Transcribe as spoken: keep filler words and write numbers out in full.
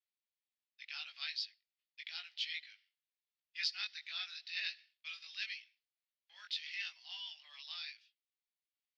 The God of Isaac, the God of Jacob. He is not the God of the dead, but of the living, for to him all are alive.